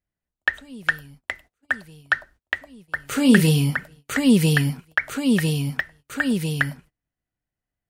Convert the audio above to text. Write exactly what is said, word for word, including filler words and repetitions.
Preview. Preview. Preview. Preview. Preview. Preview. Preview.